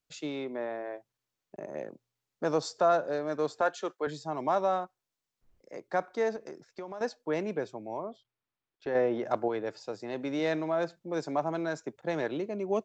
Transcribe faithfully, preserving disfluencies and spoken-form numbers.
με, ε, με, το στα, ε, με το stature που έχει σαν ομάδα. Ε, κάποιες ε, ομάδες που δεν είπες όμως και απογοητεύσας είναι επειδή είναι ομάδες που δεν σε μάθαμε να είναι στη Premier League, είναι η Watford